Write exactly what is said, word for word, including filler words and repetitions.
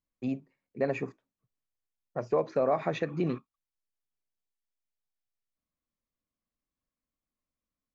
اللي انا شفته، بس هو بصراحه شدني.